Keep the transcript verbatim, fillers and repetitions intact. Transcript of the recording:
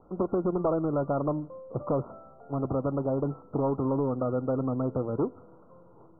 പ്രത്യേകിച്ചൊന്നും പറയുന്നില്ല, കാരണം ഓഫ് കോഴ്സ് നമ്മുടെ ബ്രദറിൻ്റെ ഗൈഡൻസ് ത്രൂ ഔട്ട് ഉള്ളത് കൊണ്ട് അതെന്തായാലും നന്നായിട്ടേ വരൂ.